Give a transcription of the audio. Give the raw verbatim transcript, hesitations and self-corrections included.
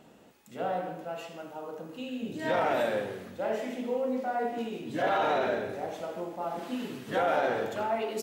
जय मंत्रा श्रीमद् भागवतम की जय, जय श्री श्री गौर निताय की जय, जय श्री प्रभुपाद की जय, जय